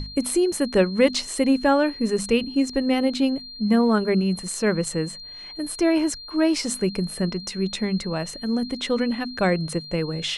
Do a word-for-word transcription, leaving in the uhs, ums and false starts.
It seems that the rich city feller whose estate he's been managing no longer needs his services, and Sterry has graciously consented to return to us and let the children have gardens if they wish.